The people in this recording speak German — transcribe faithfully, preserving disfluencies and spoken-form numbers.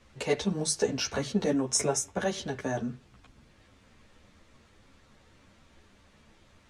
Die Kette musste entsprechend der Nutzlast berechnet werden.